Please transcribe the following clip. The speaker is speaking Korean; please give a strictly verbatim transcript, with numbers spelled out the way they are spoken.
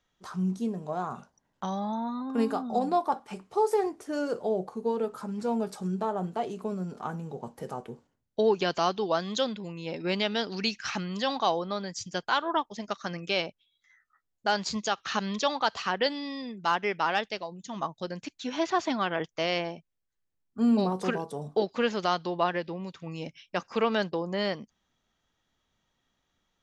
당기는 거야. 그러니까 아, 언어가 백 퍼센트 어, 그거를 감정을 전달한다? 이거는 아닌 것 같아, 나도. 어, 야, 나도 완전 동의해. 왜냐면 우리 감정과 언어는 진짜 따로라고 생각하는 게 난 진짜 감정과 다른 말을 말할 때가 엄청 많거든. 특히 회사 생활할 때. 응, 어, 맞아, 그, 맞아. 어, 그래서 나 너 말에 너무 동의해. 야, 그러면 너는